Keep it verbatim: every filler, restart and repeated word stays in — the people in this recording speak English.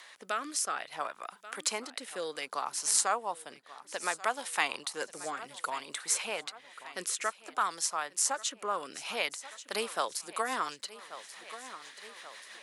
The Barmecide, however, pretended to fill their glasses so often that my brother feigned that the wine had gone into his head, and struck the Barmecide such a blow on the head that he fell to the ground.